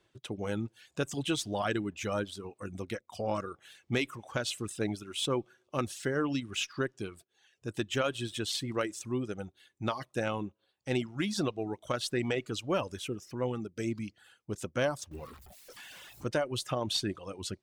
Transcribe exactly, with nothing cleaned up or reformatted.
to win, that they'll just lie to a judge or they'll get caught or make requests for things that are so unfairly restrictive that the judges just see right through them and knock down any reasonable requests they make as well. They sort of throw in the baby with the bathwater. But that was Tom Siegel. That was a